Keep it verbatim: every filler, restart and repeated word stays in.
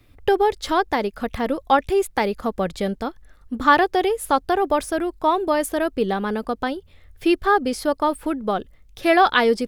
October ଛଅ ତାରିଖଠାରୁ ଅଠେଇଶ ତାରିଖ ପର୍ଯ୍ୟନ୍ତ ଭାରତରେ ସତର ବର୍ଷରୁ କମ୍ ବୟସର ପିଲାମାନଙ୍କ ପାଇଁ ଫିଫା ବିଶ୍ୱକପ୍ ଫୁଟବଲ ଖେଳ ଆୟୋଜିତ